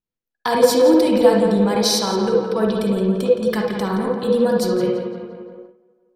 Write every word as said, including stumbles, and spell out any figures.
Ha ricevuto i gradi di maresciallo, poi di tenente, di capitano e di maggiore.